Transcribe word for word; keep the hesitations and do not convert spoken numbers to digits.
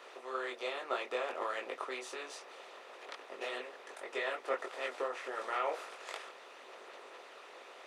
over again like that, or in the creases. And then again, put the paintbrush in your mouth.